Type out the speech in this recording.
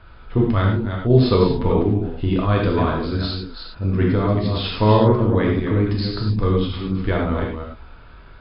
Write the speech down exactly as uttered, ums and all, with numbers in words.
Chopin, also a Pole, he idolizes and regards as far and away the greatest composer for the piano.